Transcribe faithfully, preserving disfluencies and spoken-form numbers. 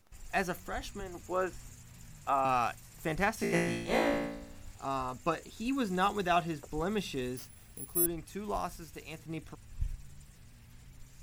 as a freshman was uh, fantastic at the end, uh, but he was not without his blemishes, including two losses to Anthony Pereira